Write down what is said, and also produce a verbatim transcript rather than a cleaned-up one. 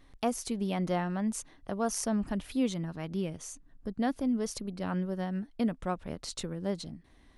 As to the endowments, there was some confusion of ideas, but nothing was to be done with them inappropriate to religion.